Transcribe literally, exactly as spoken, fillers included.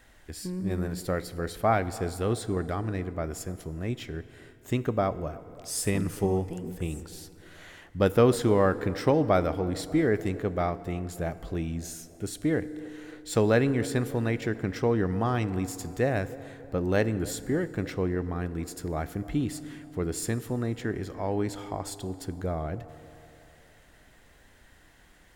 Mm-hmm. And then it starts verse five. He says, those who are dominated by the sinful nature think about what? Sinful, sinful things. things. But those who are controlled by the Holy Spirit think about things that please the Spirit. So letting your sinful nature control your mind leads to death, but letting the Spirit control your mind leads to life and peace. For the sinful nature is always hostile to God.